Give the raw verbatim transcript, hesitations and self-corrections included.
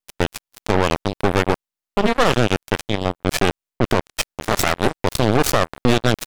ponieważ że technologia się utopi w zasadzie, to są zasady, jednak